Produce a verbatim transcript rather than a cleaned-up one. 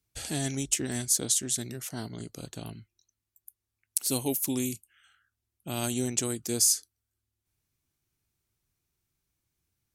and meet your ancestors and your family. But um, so hopefully uh, you enjoyed this.